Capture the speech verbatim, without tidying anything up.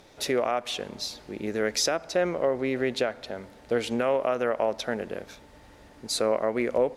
Two options. We either accept him or we reject him. There's no other alternative. And so are we open